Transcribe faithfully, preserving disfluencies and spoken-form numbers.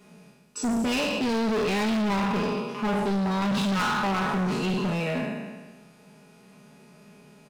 To Saint Louis, the air rocket has been launched not far from the equator.